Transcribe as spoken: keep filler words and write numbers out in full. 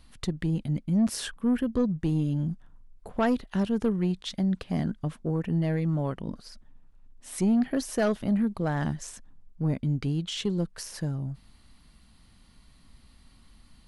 to be an inscrutable being, quite out of the reach and ken of ordinary mortals, seeing herself in her glass, where indeed she looks so.